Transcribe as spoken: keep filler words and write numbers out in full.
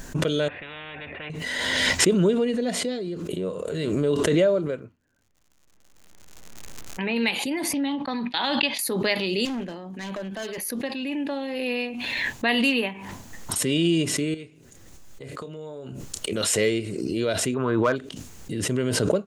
por la ciudad, ¿cachai? Sí, es muy bonita la ciudad y yo, yo eh, me gustaría volver. Me imagino, si me han contado que es súper lindo. Me han contado que es súper lindo eh, Valdivia. Sí, sí. Es como, que no sé, iba así como igual. Yo siempre me saco,